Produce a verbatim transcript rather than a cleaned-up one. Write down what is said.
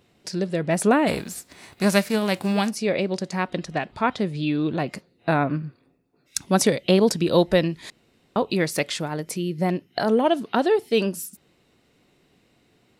to live their best lives. Because I feel like once you're able to tap into that part of you, like um, once you're able to be open about your sexuality, then a lot of other things